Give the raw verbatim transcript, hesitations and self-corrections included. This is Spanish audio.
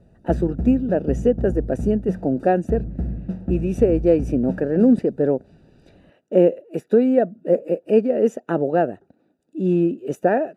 a surtir las recetas de pacientes con cáncer, y dice ella, y si no, que renuncie, pero eh, estoy, eh, ella es abogada y está